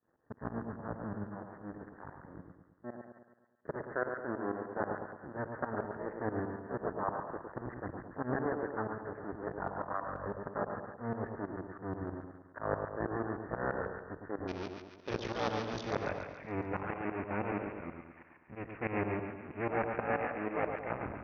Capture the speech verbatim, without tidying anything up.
Israel, Israel, between U S A and U S government.